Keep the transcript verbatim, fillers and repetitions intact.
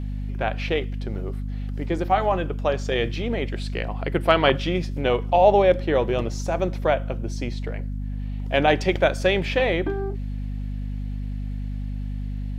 that shape to move. Because if I wanted to play, say, a G major scale, I could find my G note all the way up here. I'll be on the seventh fret of the C string. And I take that same shape,